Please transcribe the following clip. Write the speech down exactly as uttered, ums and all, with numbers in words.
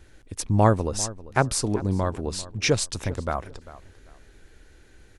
It's marvelous, absolutely marvelous, just to think about it.